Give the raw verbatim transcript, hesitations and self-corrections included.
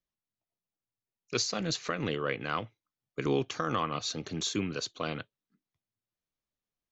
The sun is friendly right now, but it will turn on us and consume this planet.